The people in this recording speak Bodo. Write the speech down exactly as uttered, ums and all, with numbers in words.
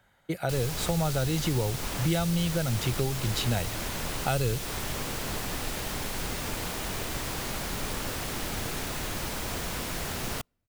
आरो समाजारि जिउआव ब्यामनि गोनांथिखौ दिन्थिनाय आरो